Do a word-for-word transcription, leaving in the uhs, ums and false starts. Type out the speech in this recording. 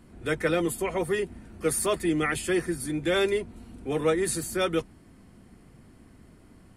ده كلام الصحفي. قصتي مع الشيخ الزنداني والرئيس السابق